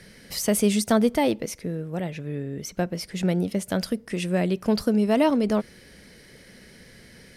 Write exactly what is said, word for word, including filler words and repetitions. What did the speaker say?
Ça, c'est juste un détail, parce que voilà, je veux... c'est pas parce que je manifeste un truc que je veux aller contre mes valeurs, mais dans